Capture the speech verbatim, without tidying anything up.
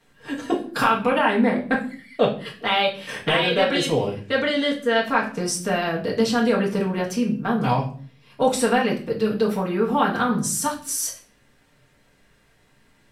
Krabbar dig med. nej, nej, det, det, blir, det blir lite faktiskt, det, det kände jag lite roliga timmen. Ja. Också väldigt, då, då får du ju ha en ansats.